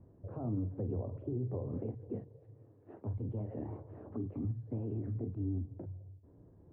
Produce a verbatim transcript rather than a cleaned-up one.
Come for your people, Viscus. But together, we can save the deep.